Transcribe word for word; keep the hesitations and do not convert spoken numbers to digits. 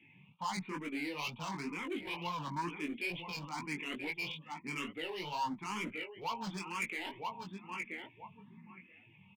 fights over the air on television. That was one of the most intense things I think I've witnessed in a very long time. What was it like after? What was it like after? What was it like after?